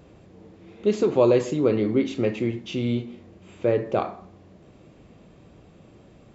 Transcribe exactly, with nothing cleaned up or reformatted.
please look for Lacie when you reach MacRitchie Viaduct